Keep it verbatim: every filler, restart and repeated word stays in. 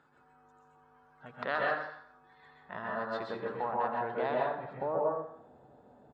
like that. And let's use it before and after again. Before